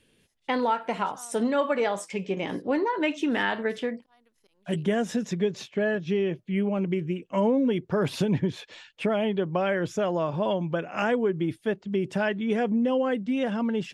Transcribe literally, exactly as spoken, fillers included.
and lock the house so nobody else could get in. Wouldn't that make you mad, Richard? I guess it's a good strategy if you want to be the only person who's trying to buy or sell a home, but I would be fit to be tied. You have no idea how many